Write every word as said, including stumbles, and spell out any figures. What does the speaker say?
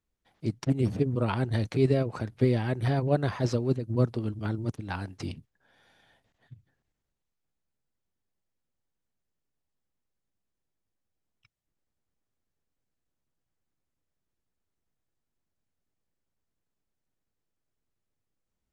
اديني فكرة عنها كده وخلفية عنها، وانا هزودك برضو بالمعلومات اللي عندي.